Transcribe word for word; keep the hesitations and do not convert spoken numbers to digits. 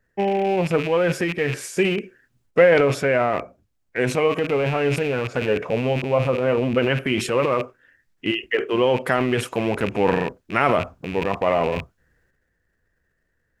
Oh, se puede decir que sí, pero o sea, eso es lo que te deja de enseñanza, que cómo tú vas a tener un beneficio, ¿verdad? Y que tú lo cambies como que por nada, en pocas palabras.